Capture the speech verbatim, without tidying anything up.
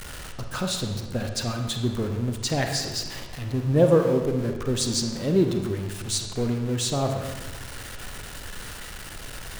accustomed at that time to the burden of taxes, and had never opened their purses in any degree for supporting their sovereign.